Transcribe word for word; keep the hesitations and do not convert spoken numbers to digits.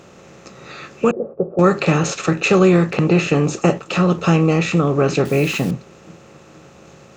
What is the forecast for chillier conditions at Kalapai National Reservation?